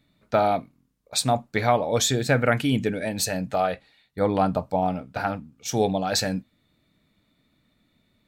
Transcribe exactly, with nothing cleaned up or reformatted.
tämä snappihal olisi sen verran kiintynyt enseen tai jollain tapaan tähän suomalaiseen